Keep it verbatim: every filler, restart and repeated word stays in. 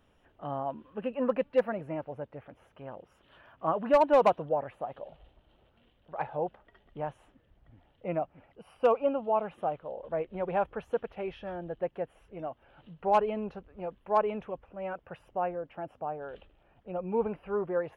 Um, and we'll get different examples at different scales. Uh, we all know about the water cycle, I hope, yes. You know, so in the water cycle, right, you know, we have precipitation that, that gets, you know, brought into, you know, brought into a plant, perspired, transpired, you know, moving through various